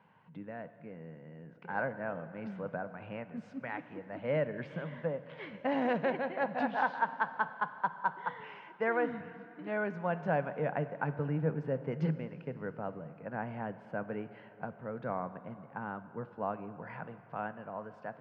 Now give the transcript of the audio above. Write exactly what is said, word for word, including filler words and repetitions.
do that, uh, I don't know, it may slip out of my hand and smack you in the head or something. there was there was one time, I, I believe it was at the Dominican Republic, and I had somebody, a pro dom, and um, we're flogging, we're having fun and all this stuff.